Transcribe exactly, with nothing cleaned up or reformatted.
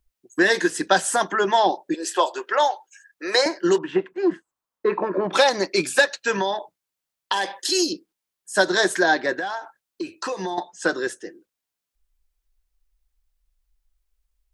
vous verrez que c'est pas simplement une histoire de plan, mais l'objectif est qu'on comprenne exactement à qui s'adresse la Haggadah et comment s'adresse-t-elle.